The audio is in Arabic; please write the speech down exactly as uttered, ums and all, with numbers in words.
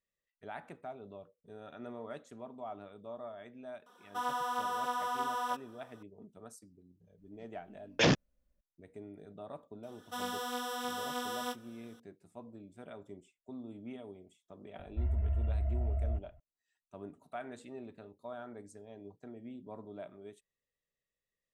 العك بتاع الاداره. انا ما وعدتش برضو على اداره عدله، يعني تاخد قرارات حكيمه تخلي الواحد يبقى متمسك بال- بالنادي على الاقل. لكن ادارات كلها متخبطه، ادارات كلها بتيجي ت- تفضي الفرقه وتمشي، كله يبيع ويمشي. طب يعني اللي انتوا بعتوه ده هتجيبوا مكانه؟ لا. طب قطاع الناشئين اللي كان قوي عندك زمان مهتم بيه برضه؟ لا، ما بقتش